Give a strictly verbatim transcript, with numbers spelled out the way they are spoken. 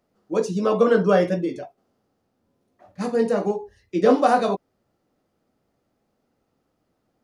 wacce shi ma gwamnan zuwa ya tadda ita. Ka fahimta ko? Idan ba haka ba